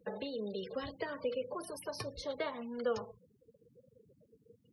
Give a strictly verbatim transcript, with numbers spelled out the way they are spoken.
Bimbi, guardate che cosa sta succedendo.